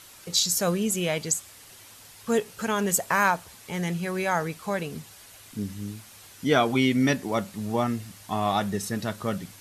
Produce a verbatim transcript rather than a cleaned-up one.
it's just so easy. I just put put on this app, and then here we are recording. Mm-hmm. Yeah, we met what one uh, at the center called